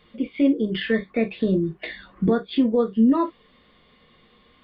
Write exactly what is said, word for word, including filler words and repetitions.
Medicine interested him, but he was not